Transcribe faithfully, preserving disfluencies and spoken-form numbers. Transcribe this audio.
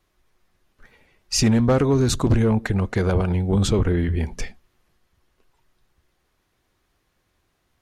Sin embargo, descubrieron que no quedaba ningún sobreviviente.